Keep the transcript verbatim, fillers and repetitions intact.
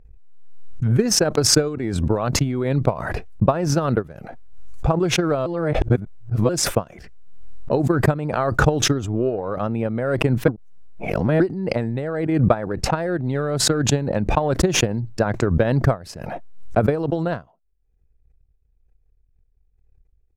This episode is brought to you in part by Zondervan, publisher of This Fight, Overcoming Our Culture's War on the American Film, written and narrated by retired neurosurgeon and politician Doctor Ben Carson. Available now.